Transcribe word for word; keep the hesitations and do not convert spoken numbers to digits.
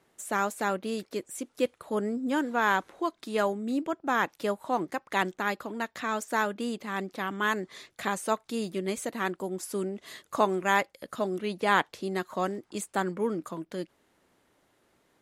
ชาวซาอุดีเจ็ดสิบเจ็ดคนย้อนว่าพวกเกี่ยวมีบทบาทเกี่ยวข้องกับการตายของนักข่าวซาอุดีทานจามันคาซอกกีอยู่ในสถานกงสุลของของริยาดที่นครอิสตันบุลของเตุรกี